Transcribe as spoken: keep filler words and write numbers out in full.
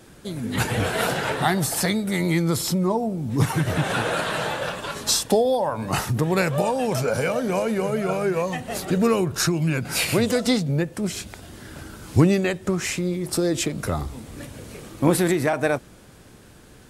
I'm singing in the snow. Storm, to bude bouře, jo, jo, jo, jo, jo. Ti budou čumět. Oni totiž netuší. Oni netuší, co je čeká. Musím říct, já teda